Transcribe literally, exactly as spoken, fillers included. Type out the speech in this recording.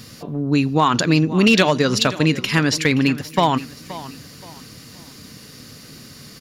we want. I mean, we need all the other stuff. We need the chemistry, we need the fun.